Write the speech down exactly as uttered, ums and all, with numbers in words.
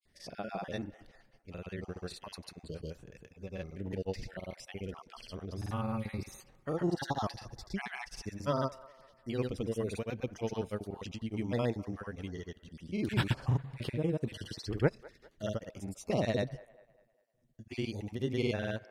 Uh, and, you know, they were responsible with it. Then we were able to stay nice. Turns out, T-Rex is not the open source web controller for G P U mining from our dedicated G P U. Okay, that's interesting to it. Uh, instead, the NVIDIA